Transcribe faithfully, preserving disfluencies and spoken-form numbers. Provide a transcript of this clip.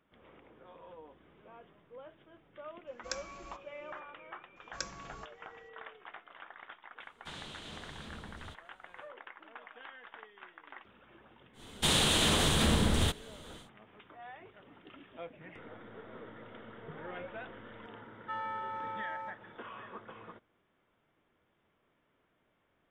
Oh. God bless this boat and those who sail on her. Okay. Everyone set? Yeah.